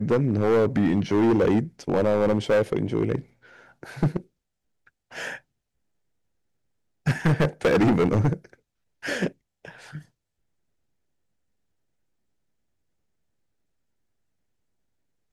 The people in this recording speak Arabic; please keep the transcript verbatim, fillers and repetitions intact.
جدا ان هو بينجوي العيد، وانا وانا مش عارف انجوي العيد. تقريبا.